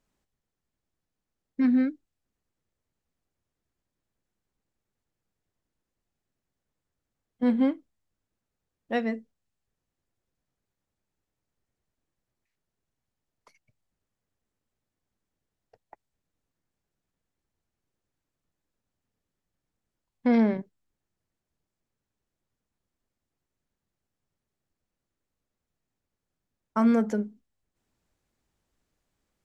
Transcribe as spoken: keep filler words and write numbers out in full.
Hı hı. Hı hı. Evet. Hı. Anladım.